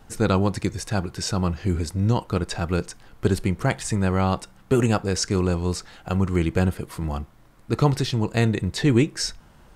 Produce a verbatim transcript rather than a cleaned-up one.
that I want to give this tablet to someone who has not got a tablet but has been practicing their art, building up their skill levels, and would really benefit from one. The competition will end in two weeks.